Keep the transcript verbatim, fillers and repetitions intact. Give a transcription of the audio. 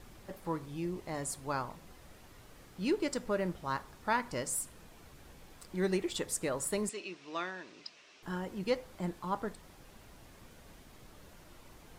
for you as well. You get to put in pla- practice your leadership skills, things that you've learned. Uh, you get an opportunity